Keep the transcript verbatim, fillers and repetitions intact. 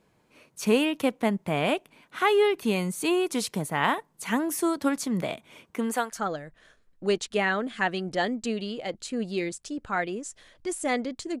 제일캐펜텍, 하율 디엔씨 주식회사, 장수 돌침대, 금성 color, which gown having done duty at two years' tea parties descended to the